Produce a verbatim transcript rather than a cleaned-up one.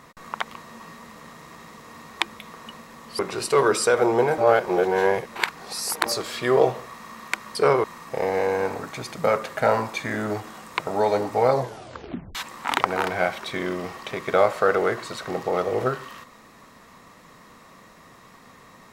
So just over seven minutes, and lots of fuel. So, and we're just about to come to a rolling boil. And I'm going to have to take it off right away because it's going to boil over.